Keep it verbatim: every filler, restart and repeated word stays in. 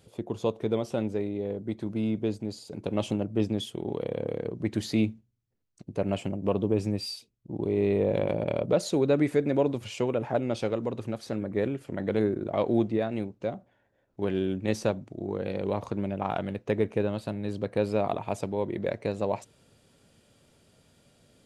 في كورسات كده مثلا زي بي تو بي بيزنس، انترناشونال بيزنس، وبي تو سي انترناشونال برضه بيزنس وبس. وده بيفيدني برضه في الشغل الحالي، انا شغال برضه في نفس المجال، في مجال العقود يعني وبتاع والنسب، و- واخد من الع... من التاجر كده مثلا نسبة كذا على حسب هو بيبيع كذا واحسن.